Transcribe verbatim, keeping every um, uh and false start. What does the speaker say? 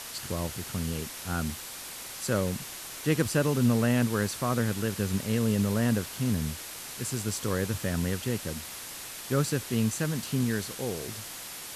It's twelve through twenty-eight. Um, so Jacob settled in the land where his father had lived as an alien, the land of Canaan. This is the story of the family of Jacob. Joseph, being seventeen years old,